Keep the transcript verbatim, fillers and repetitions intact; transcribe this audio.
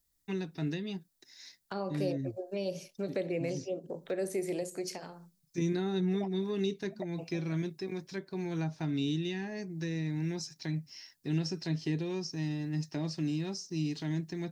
con la pandemia. Ah, ok, Eh, entonces me, me perdí en el tiempo, pero sí, sí lo he escuchado. Sí, no, es muy, muy bonita, como que realmente muestra como la familia de unos, extran- de unos extranjeros en Estados Unidos y realmente muestra